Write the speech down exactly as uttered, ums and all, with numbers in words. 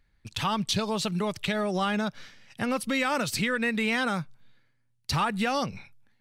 Thom Tillis of North Carolina. And let's be honest, here in Indiana, Todd Young.